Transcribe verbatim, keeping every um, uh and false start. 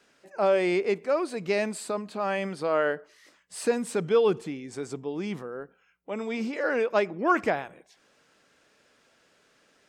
Uh, it goes against sometimes our sensibilities as a believer when we hear it, like, work at it.